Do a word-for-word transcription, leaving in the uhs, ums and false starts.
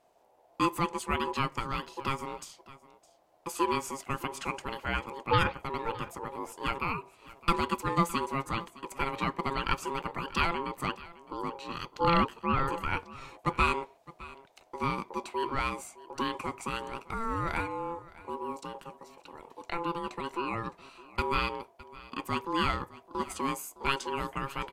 It's like this running joke that, like, he doesn't, as soon as his girlfriend's turned twenty-four, I think he breaks up with them and, like, gets someone who's younger. And, like, it's one of those things where it's, like, it's kind of a joke, but then, like, I've seen, like, a breakdown, and it's, like, legit, you know, like, really that. But then, the, the tweet was Dan Cook saying, like, oh, um, maybe it was Dan Cook was fifty-one, I'm dating a twenty-four-year-old, and then it's, like, Leo next to his nineteen-year-old girlfriend.